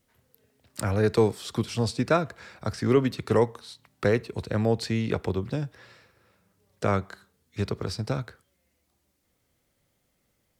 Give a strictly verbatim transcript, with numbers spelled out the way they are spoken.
Ale je to v skutočnosti tak. Ak si urobíte krok späť od emócií a podobne, tak je to presne tak.